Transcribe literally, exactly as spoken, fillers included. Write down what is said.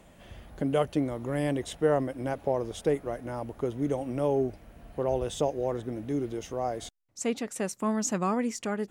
conducting a grand experiment in that part of the state right now because we don't know what all this salt water is going to do to this rice. Sachuk says farmers have already started